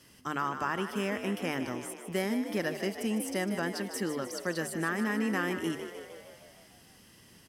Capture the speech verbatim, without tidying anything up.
on all body care and candles. Then get a fifteen stem bunch of tulips for just nine ninety-nine each.